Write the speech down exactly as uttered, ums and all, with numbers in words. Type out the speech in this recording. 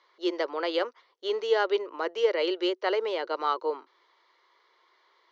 இந்த முனையம் இந்தியாவின் மத்திய ரயில்வே தலைமையகமாகும்.